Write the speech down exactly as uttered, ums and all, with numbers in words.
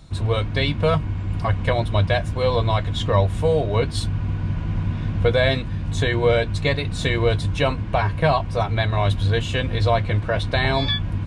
To work deeper, I could come onto my depth wheel and I could scroll forwards, but then to, uh, to get it to, uh, to jump back up to that memorised position is I can press down